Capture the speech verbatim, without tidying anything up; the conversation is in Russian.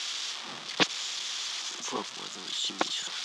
в обманывайте меня.